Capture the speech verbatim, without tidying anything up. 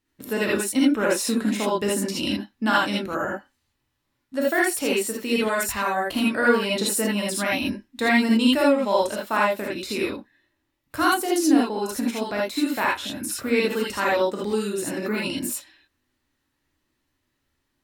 that it was Empress who controlled Byzantine, not Emperor. The first taste of Theodora's power came early in Justinian's reign, during the Nico Revolt of five thirty-two. Constantinople was controlled by two factions, creatively titled the Blues and the Greens.